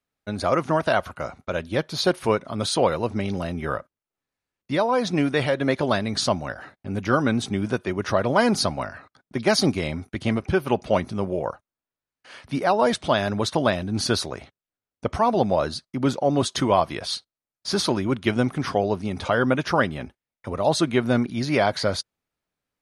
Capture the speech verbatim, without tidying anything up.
out of North Africa, but had yet to set foot on the soil of mainland Europe. The Allies knew they had to make a landing somewhere, and the Germans knew that they would try to land somewhere. The guessing game became a pivotal point in the war. The Allies' plan was to land in Sicily. The problem was, it was almost too obvious. Sicily would give them control of the entire Mediterranean, and would also give them easy access